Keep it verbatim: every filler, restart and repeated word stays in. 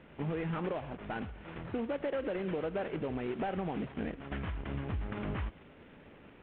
های همراه هستند. صحبت را در این باره در ادامه برنامه میشنوید.